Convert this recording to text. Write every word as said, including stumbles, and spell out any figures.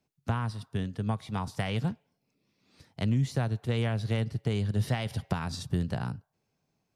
basispunten maximaal stijgen. En nu staat de tweejaarsrente tegen de vijftig basispunten aan.